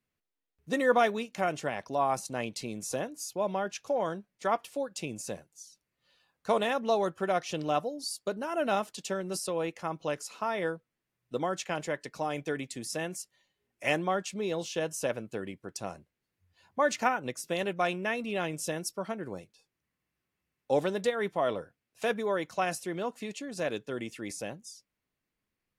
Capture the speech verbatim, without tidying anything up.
The nearby wheat contract lost nineteen cents, while March corn dropped fourteen cents. CONAB lowered production levels, but not enough to turn the soy complex higher. The March contract declined thirty-two cents, and March meal shed seven thirty per ton. March cotton expanded by ninety-nine cents per hundredweight. Over in the dairy parlor, February Class three milk futures added thirty-three cents.